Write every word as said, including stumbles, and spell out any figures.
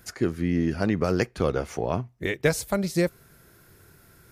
wie Hannibal Lecter davor. Das fand ich sehr